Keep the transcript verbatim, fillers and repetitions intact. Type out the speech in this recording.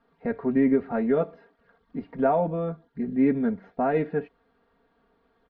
Herr Kollege Fayot, ich glaube, wir leben in zwei verschiedenen